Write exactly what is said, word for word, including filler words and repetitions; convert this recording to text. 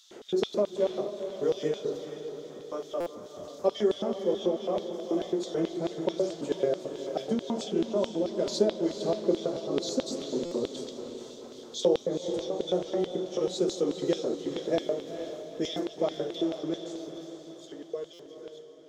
It's a tough job, really is. But uh, I'll be around for a little while when I can spend time with questions you have. I do want you to know, like I said, we talked about how the system works. So, and how you can put a system together. You can have the amplifier in the mix. So you